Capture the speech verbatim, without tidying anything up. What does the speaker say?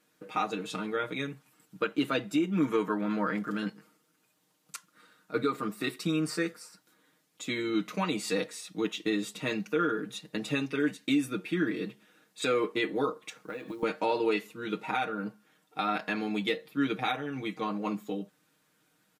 positive sine graph again. But if I did move over one more increment, I would go from fifteen sixths to twenty-six, which is ten thirds, and ten thirds is the period, so it worked, right? We went all the way through the pattern, uh, and when we get through the pattern, we've gone one full.